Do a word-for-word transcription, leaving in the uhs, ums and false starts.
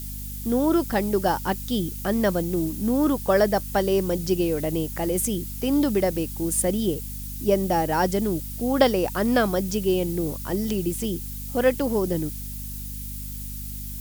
ನೂರು ಖಂಡುಗ ಅಕ್ಕಿ ಅನ್ನವನ್ನು ನೂರು ಕೊಳದಪ್ಪಲೆ ಮಜ್ಜಿಗೆಯೊಡನೆ ಕಲೆಸಿ ತಿಂದು ಬಿಡಬೇಕು ಸರಿಯೇ ಎಂದ ರಾಜನು ಕೂಡಲೇ ಅನ್ನ ಮಜ್ಜಿಗೆಯನ್ನು ಅಲ್ಲಿಡಿಸಿ ಹೊರಟು ಹೋದನು.